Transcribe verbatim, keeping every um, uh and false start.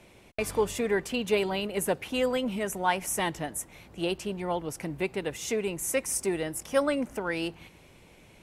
High school shooter T J Lane is appealing his life sentence. The eighteen-year-old was convicted of shooting six students, killing three.